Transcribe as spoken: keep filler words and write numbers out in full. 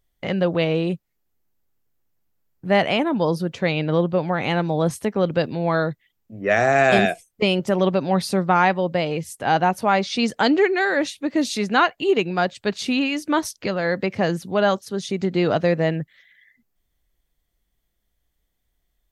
in the way that animals would train, a little bit more animalistic, a little bit more yeah. instinct, a little bit more survival based. Uh, that's why she's undernourished, because she's not eating much, but she's muscular, because what else was she to do other than